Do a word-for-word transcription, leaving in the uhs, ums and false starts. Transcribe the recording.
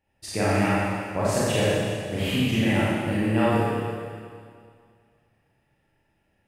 It's going up by such a, a huge amount, and we know that